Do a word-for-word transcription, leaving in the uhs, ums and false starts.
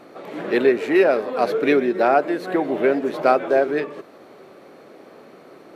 eleger as prioridades que o governo do Estado deve